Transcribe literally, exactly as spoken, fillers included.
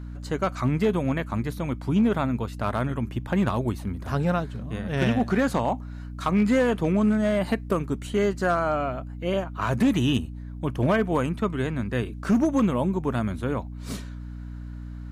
제가 강제 동원의 강제성을 부인을 하는 것이다라는 그런 비판이 나오고 있습니다. 당연하죠. 예. 예. 그리고 그래서 강제 동원을 했던 그 피해자의 아들이 오늘 동아일보와 인터뷰를 했는데 그 부분을 언급을 하면서요.